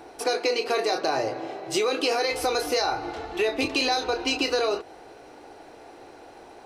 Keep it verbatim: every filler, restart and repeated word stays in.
करके निखर जाता है। जीवन की हर एक समस्या ट्रैफिक की लाल बत्ती की तरह